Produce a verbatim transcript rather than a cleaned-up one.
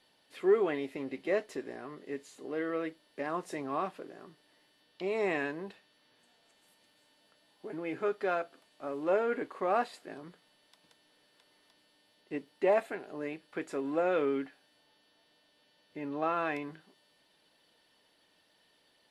through anything to get to them. It's literally bouncing off of them. And when we hook up a load across them, it definitely puts a load in line